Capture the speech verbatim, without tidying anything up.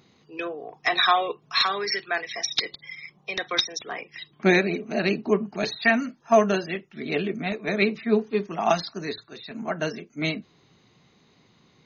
know, and how how is it manifested in a person's life? Very, very good question. How does it really make? Very few people ask this question. What does it mean?